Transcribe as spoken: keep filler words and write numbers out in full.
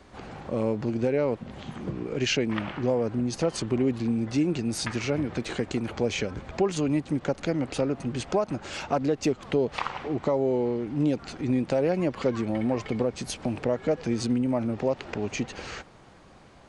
Благодаря вот решению главы администрации были выделены деньги на содержание вот этих хоккейных площадок. Пользование этими катками абсолютно бесплатно, а для тех, кто, у кого нет инвентаря необходимого, может обратиться в пункт проката и за минимальную плату получить